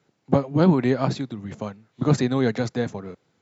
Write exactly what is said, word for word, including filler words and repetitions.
but why would they ask you to refund because they know you're just there for the